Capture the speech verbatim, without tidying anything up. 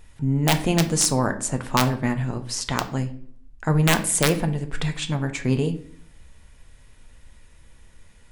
"Nothing of the sort," said Father Van Hove stoutly. "Are we not safe under the protection of our treaty?"